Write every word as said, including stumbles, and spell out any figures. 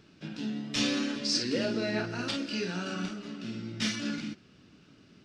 Вселенная океан.